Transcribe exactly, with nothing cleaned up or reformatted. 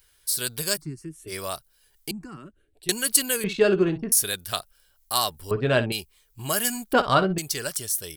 శ్రద్ధగా చేసే సేవ, ఇంకా చిన్న చిన్న విషయాల గురించి శ్రద్ధ ఆ భోజనాన్ని మరింత ఆనందించేలా చేస్తాయి.